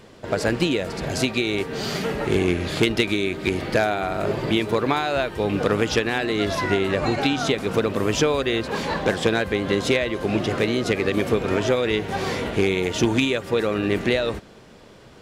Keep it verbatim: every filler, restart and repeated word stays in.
Pasantías, así que eh, gente que, que está bien formada, con profesionales de la justicia que fueron profesores, personal penitenciario con mucha experiencia que también fue profesores, eh, sus guías fueron empleados.